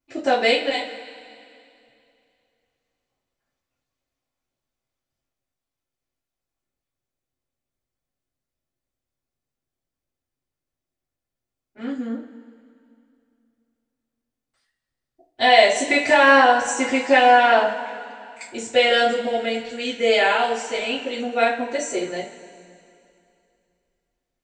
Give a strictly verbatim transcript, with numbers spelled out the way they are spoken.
Tu tá bem, né? Uhum. É, se ficar, se ficar esperando o momento ideal sempre, não vai acontecer, né?